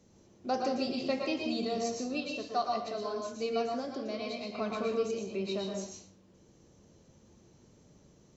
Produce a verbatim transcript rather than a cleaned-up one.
But to be effective leaders, to reach the top echelons, they must learn to manage and control this impatience.